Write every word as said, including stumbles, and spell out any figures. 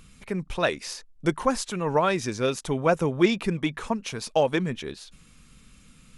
second place, the question arises as to whether we can be conscious of images.